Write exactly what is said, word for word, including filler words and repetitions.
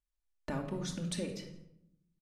Dagbogsnotat